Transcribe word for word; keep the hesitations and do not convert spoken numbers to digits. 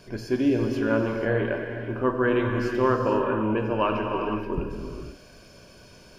the city and the surrounding area, incorporating historical and mythological influences.